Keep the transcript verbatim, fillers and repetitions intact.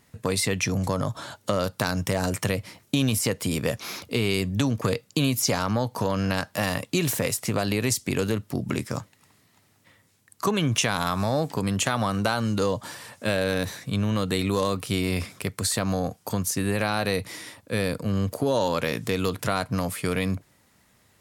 Poi si aggiungono uh, tante altre iniziative. E dunque iniziamo con uh, il festival Il Respiro del Pubblico. Cominciamo, cominciamo andando eh, in uno dei luoghi che possiamo considerare eh, un cuore dell'Oltrarno fiorentino.